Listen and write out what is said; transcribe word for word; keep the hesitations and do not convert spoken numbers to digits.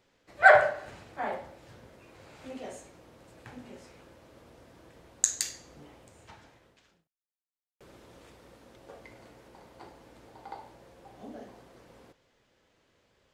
Alright. Give me a kiss. Give me a kiss.